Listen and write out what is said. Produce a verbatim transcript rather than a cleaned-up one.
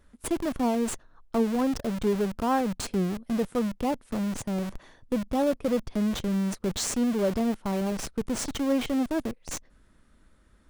It signifies a want of due regard to, and a forgetfulness of, the delicate attentions which seem to identify us with the situation of others.